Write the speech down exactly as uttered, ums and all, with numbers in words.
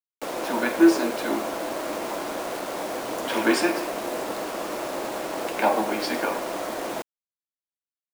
to witness and to, to visit a couple of weeks ago.